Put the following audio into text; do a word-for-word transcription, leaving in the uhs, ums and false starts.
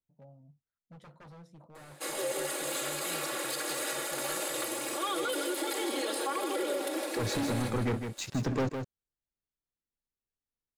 con muchas cosas y jugar. Pues sí, también porque si no te puedes